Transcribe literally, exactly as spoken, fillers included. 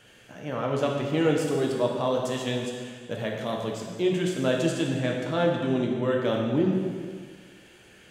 You know, I was up to hearing stories about politicians that had conflicts of interest, and I just didn't have time to do any work on women.